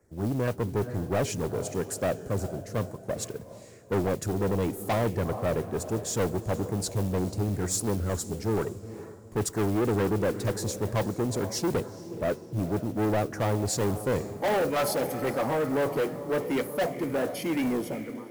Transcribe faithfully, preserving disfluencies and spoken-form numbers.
remap of the congressional districts that President Trump requested. They want to eliminate five Democratic districts so Republicans can maintain their slim House majority. Pritzker reiterated that Texas Republicans are cheating, but he wouldn't rule out trying the same thing. All of us have to take a hard look at what the effect of that cheating is on democracy.